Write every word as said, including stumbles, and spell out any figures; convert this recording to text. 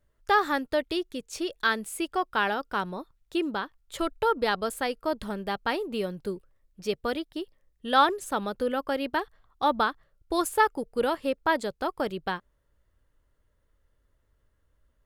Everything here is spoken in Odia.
ତା ହାନ୍ତଟି କିଛି ଆଂଶିକ କାଳ କାମ କିମ୍ବା ଛୋଟ ବ୍ୟାବସାୟିକ ଧନ୍ଦା ପାଇଁ ଦିଅନ୍ତୁ, ଯେପରିକି ଲନ୍ ସମତୁଲ କରିବା ଅବା ପୋଷା କୁକୁର ହେପାଜତ କରିବା ।